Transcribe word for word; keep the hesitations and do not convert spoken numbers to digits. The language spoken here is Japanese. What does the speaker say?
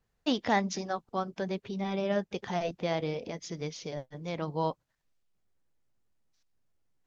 いい感じのフォントでピナレロって書いてあるやつですよね、ロゴ。